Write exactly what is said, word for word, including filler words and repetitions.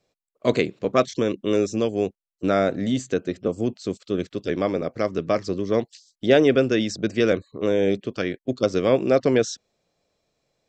Okej, popatrzmy, mm, znowu na listę tych dowódców, których tutaj mamy naprawdę bardzo dużo. Ja nie będę ich zbyt wiele, y, tutaj ukazywał, natomiast